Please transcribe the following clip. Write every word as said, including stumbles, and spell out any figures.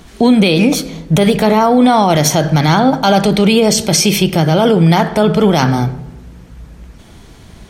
Un d'ells dedicarà una hora setmanal a la tutoria específica de l'alumnat del programa.